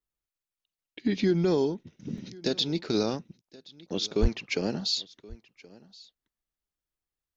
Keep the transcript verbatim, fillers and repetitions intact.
Did you know that Nicola was going to join us?